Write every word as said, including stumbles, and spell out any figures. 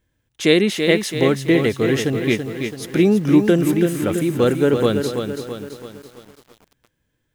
CherishX birthday decoration kit, spring gluten free fluffy burger buns